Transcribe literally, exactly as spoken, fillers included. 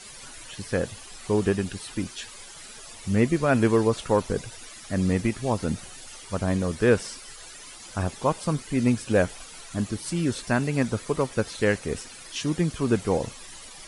she said, goaded into speech. Maybe my liver was torpid, and maybe it wasn't, but I know this. I have got some feelings left, and to see you standing at the foot of that staircase, shooting through the door,